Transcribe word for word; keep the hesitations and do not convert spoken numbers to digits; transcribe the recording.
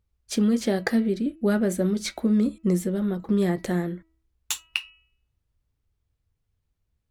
Kimwe kya kabiri waabazamu kikumi niziba makumi ataano.